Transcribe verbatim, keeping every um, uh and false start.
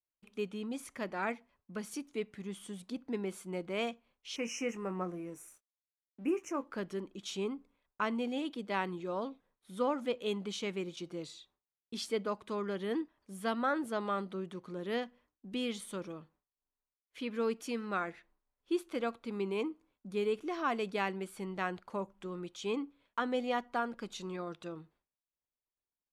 beklediğimiz kadar basit ve pürüzsüz gitmemesine de şaşırmamalıyız. Birçok kadın için anneliğe giden yol zor ve endişe vericidir. İşte doktorların zaman zaman duydukları bir soru. Fibroidim var. Histerektominin gerekli hale gelmesinden korktuğum için ameliyattan kaçınıyordum.